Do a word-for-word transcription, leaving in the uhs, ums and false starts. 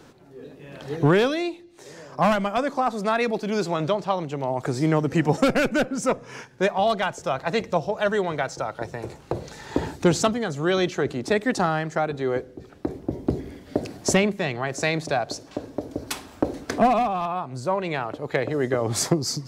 Yeah. Really? All right, my other class was not able to do this one. Don't tell them, Jamal, because you know the people. So they all got stuck. I think the whole, everyone got stuck, I think. There's something that's really tricky. Take your time, try to do it. Same thing, right? Same steps. Oh, I'm zoning out. Okay, here we go.